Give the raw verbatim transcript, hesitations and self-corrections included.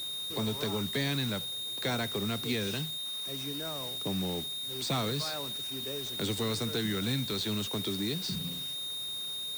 Cuando te golpean en la cara con una piedra, como sabes, eso fue bastante violento hace unos cuantos días.